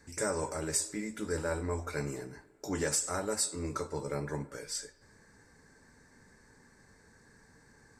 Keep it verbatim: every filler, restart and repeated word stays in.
dedicado al espíritu del alma ucraniana, cuyas alas nunca podrán romperse.